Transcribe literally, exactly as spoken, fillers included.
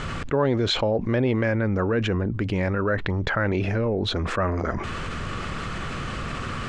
During this halt, many men in the regiment began erecting tiny hills in front of them.